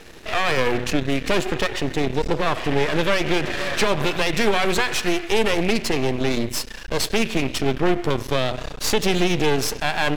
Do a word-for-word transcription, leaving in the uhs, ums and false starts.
I owe to the close protection team that look after me and the very good job that they do. I was actually in a meeting in Leeds uh, speaking to a group of uh, city leaders and